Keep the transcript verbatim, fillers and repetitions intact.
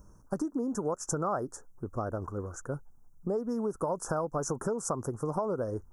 "I did mean to watch tonight," replied Uncle Eroshka. "Maybe with God's help I shall kill something for the holiday.